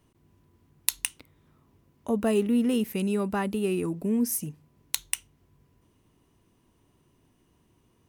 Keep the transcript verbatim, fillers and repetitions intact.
Ọba ìlú Ilé-Ifẹ̀ ni Ọba Adéyẹyè Ògúnwùsì.